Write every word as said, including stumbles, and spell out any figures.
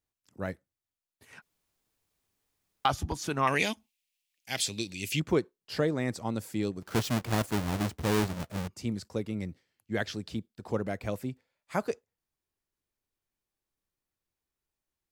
Right. Possible scenario? Absolutely. If you put Trey Lance on the field with Christian McCaffrey and all these players and, and the team is clicking and you actually keep the quarterback healthy, how could